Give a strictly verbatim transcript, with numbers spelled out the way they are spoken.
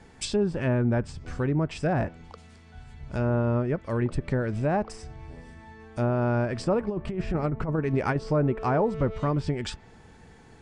and that's pretty much that. Uh, yep, already took care of that. Uh, exotic location uncovered in the Icelandic Isles by promising... Ex